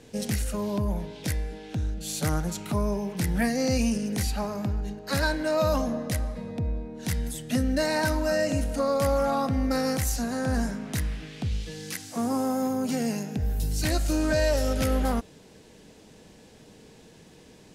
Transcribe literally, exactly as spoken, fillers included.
Before sun is cold and rain is hard, and I know it's been that way for all my time. Oh yeah, till forever on.